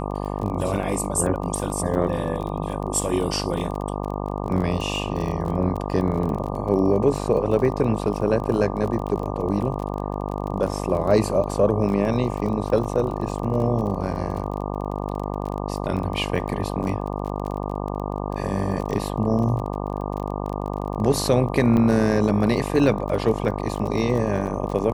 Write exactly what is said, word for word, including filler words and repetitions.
لو انا عايز مثلا مسلسل أيوة. قصير شويه. ماشي ممكن. هو بص اغلبية المسلسلات الاجنبي بتبقى طويلة، بس لو عايز اقصرهم يعني في مسلسل اسمه آه استنى مش فاكر اسمه ايه آه اسمه بص ممكن آه لما نقفل ابقى اشوف لك اسمه ايه آه اتذكر